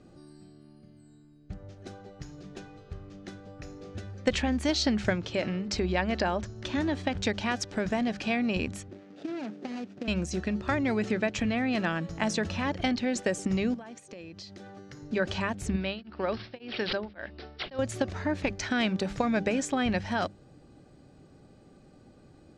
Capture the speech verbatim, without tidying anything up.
The transition from kitten to young adult can affect your cat's preventive care needs. Here are five things you can partner with your veterinarian on as your cat enters this new life stage. Your cat's main growth phase is over, so it's the perfect time to form a baseline of health.